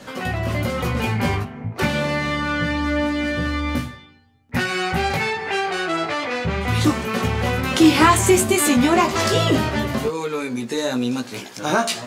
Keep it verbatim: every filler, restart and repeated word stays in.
¿Qué hace este señor aquí? Yo lo invité a mi matrimonio. ¿Ah?